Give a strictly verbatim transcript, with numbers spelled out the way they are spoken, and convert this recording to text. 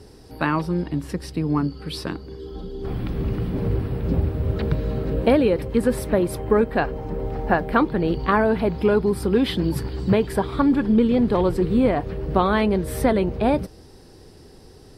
one thousand sixty-one percent. Elliot is a space broker. Her company, Arrowhead Global Solutions, makes one hundred million dollars a year buying and selling air